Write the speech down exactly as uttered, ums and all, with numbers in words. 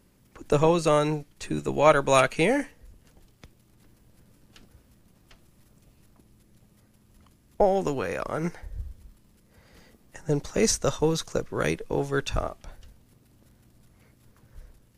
Put the hose on to the water block here. All the way on. And then place the hose clip right over top.